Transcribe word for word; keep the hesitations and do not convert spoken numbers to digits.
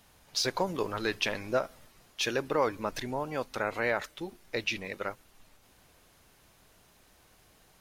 Secondo una leggenda, celebrò il matrimonio tra re Artù e Ginevra.